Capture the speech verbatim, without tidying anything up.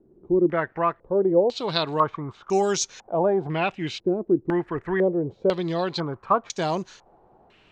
Quarterback Brock Purdy also had rushing scores. L A's Matthew Stafford threw for three hundred seven yards and a touchdown.